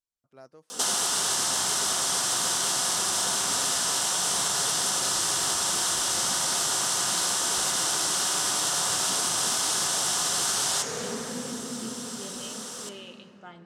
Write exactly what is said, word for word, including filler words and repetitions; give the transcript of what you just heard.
plato. España.